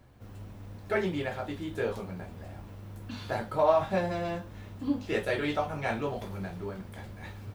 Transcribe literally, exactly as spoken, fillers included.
ก็ยินดีนะครับที่พี่เจอคนคนนั้นแล้วแต่ก็เสียใจด้วยที่ต้องทำงานร่วมกับคนคนนั้นด้วยเหมือนกันนะ